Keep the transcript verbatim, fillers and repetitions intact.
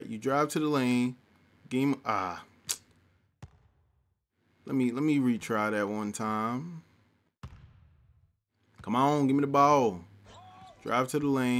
You drive to the lane. Game. Ah. Let me let me retry that one time. Come on, give me the ball. Drive to the lane.